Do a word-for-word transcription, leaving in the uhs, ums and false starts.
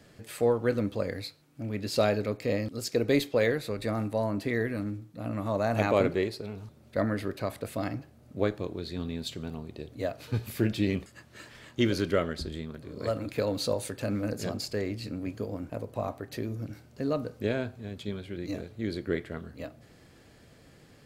four rhythm players. And we decided, okay, let's get a bass player. So John volunteered, and I don't know how that I happened. I bought a bass, I don't know. Drummers were tough to find. Wipeout was the only instrumental we did. Yeah. For Gene. He was a drummer, so Gene would do it. Let him kill himself for ten minutes yeah. on stage, and we go and have a pop or two, and they loved it. Yeah, yeah, Gene was really yeah. good. He was a great drummer. Yeah.